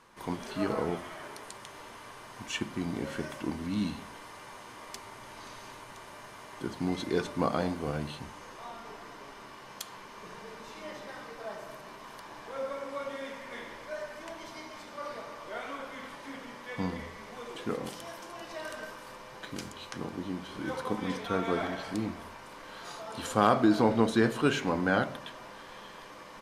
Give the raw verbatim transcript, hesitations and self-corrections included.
Kommt hier auch ein Chipping-Effekt und wie? Das muss erstmal einweichen. Hm. Tja. Okay, ich glaube, jetzt konnte man es teilweise nicht sehen. Die Farbe ist auch noch sehr frisch, man merkt,